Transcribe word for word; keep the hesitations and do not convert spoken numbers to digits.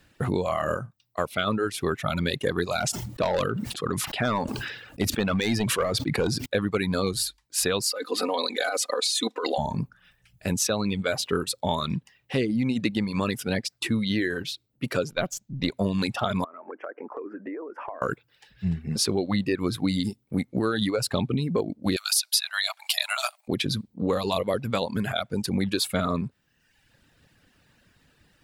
who are our founders, who are trying to make every last dollar sort of count. It's been amazing for us because everybody knows sales cycles in oil and gas are super long, and selling investors on, hey, you need to give me money for the next two years because that's the only timeline on which I can close a deal is hard. Mm-hmm. So what we did was we, we, we're a U S company, but we have a subsidiary up in Canada, which is where a lot of our development happens. And we've just found